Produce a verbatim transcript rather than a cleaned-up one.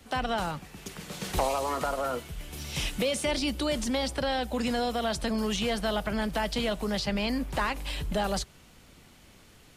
Tarda. Hola, bona tarda. Bé, Sergi, tu ets mestre coordinador de les tecnologies de l'aprenentatge i el coneixement, T A C, de les